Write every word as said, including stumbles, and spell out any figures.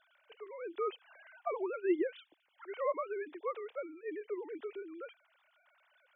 Algunas de ellas fueron a más de veinticuatro están en estos momentos desnudas.